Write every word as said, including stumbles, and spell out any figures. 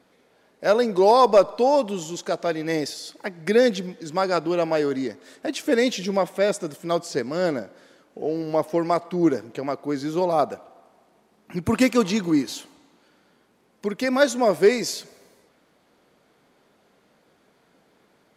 Ela engloba todos os catarinenses, a grande esmagadora maioria. É diferente de uma festa do final de semana ou uma formatura, que é uma coisa isolada. E por que que eu digo isso? Porque, mais uma vez,